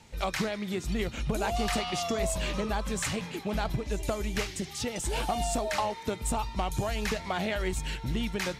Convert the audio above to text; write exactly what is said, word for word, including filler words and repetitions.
A Grammy is near, but I can't take the stress. And I just hate when I put the thirty-eight to chest. I'm so off the top, my brain that my hair is leaving the